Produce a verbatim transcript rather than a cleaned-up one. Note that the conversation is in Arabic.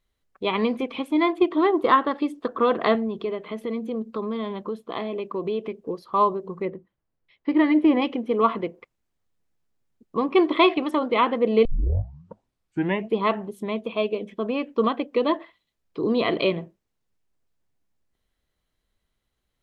يعني انت تحسي ان انت تمام، انت قاعده في استقرار امني كده، تحسي ان انت مطمنه انك وسط اهلك وبيتك واصحابك وكده. فكره ان انت هناك انت لوحدك، ممكن تخافي مثلا وانت قاعده بالليل، سمعتي هبد، سمعتي حاجه، انت طبيعي اوتوماتيك كده تقومي قلقانه.